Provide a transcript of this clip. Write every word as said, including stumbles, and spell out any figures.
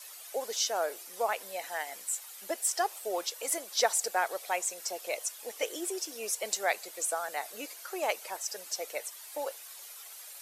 or the show right in your hands. But StubForge isn't just about replacing tickets. With the easy-to-use interactive designer, you can create custom tickets for